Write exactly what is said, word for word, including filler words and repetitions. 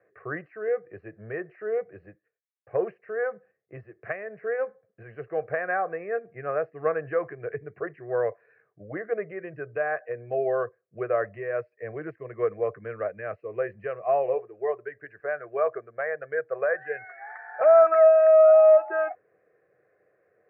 pre-trib? Is it mid-trib? Is it post-trib? Is it pan-trib? Is it just going to pan out in the end? You know, that's the running joke in the in the preacher world. We're going to get into that and more with our guests, and we're just going to go ahead and welcome in right now. So, ladies and gentlemen, all over the world, the Big Picture family, welcome the man, the myth, the legend, Alan